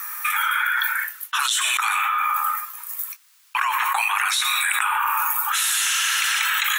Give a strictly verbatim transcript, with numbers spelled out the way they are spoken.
한순간 얼어붙고 말았습니다.